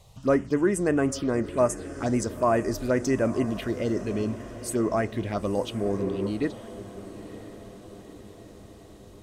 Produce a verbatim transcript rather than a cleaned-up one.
Like, the reason they're ninety-nine plus and these are five is because I did um, inventory edit them in so I could have a lot more than I needed.